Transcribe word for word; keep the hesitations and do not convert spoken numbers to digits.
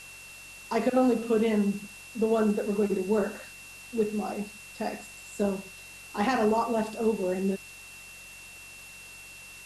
I could only put in the ones that were going to work with my text. So I had a lot left over, and